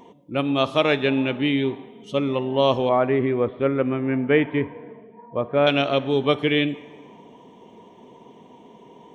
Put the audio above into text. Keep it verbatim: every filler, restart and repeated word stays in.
لما خرج النبي صلى الله عليه وسلم من بيته وكان أبو بكر